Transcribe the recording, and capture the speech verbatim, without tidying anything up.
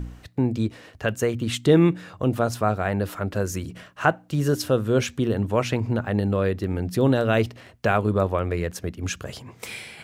die tatsächlich stimmen und was war reine Fantasie. Hat dieses Verwirrspiel in Washington eine neue Dimension erreicht? Darüber wollen wir jetzt mit ihm sprechen.